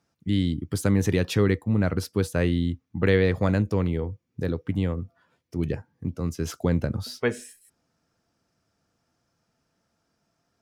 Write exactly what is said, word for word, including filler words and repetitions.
Y pues también sería chévere como una respuesta ahí breve de Juan Antonio, de la opinión tuya. Entonces, cuéntanos. Pues